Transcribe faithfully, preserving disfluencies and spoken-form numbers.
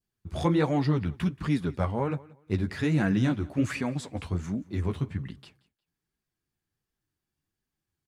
Le premier enjeu de toute prise de parole est de créer un lien de confiance entre vous et votre public.